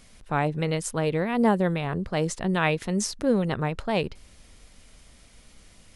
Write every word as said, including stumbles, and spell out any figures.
Five minutes later, another man placed a knife and spoon at my plate.